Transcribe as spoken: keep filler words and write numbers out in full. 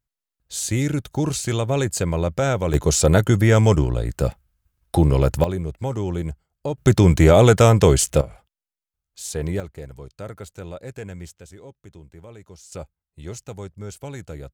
Siirryt kurssilla valitsemalla päävalikossa näkyviä moduuleita. Kun olet valinnut moduulin, oppituntia aletaan toistaa. Sen jälkeen voit tarkastella etenemistä oppituntivalikossa, josta voit myös valita ja